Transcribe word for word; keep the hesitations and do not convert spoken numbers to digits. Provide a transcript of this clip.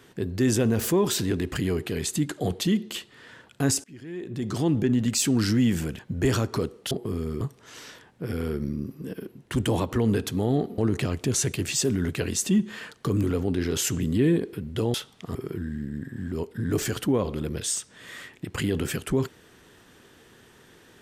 des anaphores, c'est-à-dire des prières eucharistiques antiques, inspirées des grandes bénédictions juives, Berakot, euh, euh, tout en rappelant nettement le caractère sacrificiel de l'Eucharistie, comme nous l'avons déjà souligné dans euh, l'offertoire de la messe, les prières d'offertoire.